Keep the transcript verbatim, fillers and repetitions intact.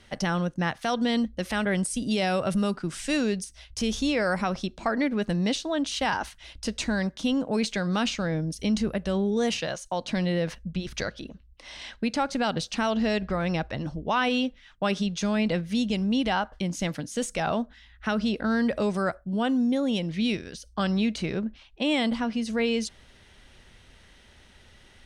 Sat down with Matt Feldman, the founder and C E O of Moku Foods, to hear how he partnered with a Michelin chef to turn king oyster mushrooms into a delicious alternative beef jerky. We talked about his childhood growing up in Hawaii, why he joined a vegan meetup in San Francisco, how he earned over one million views on YouTube, and how he's raised